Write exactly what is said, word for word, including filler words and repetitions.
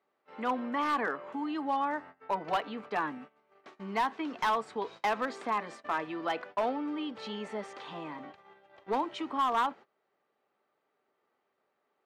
No matter who you are or what you've done, nothing else will ever satisfy you like only Jesus can. Won't you call out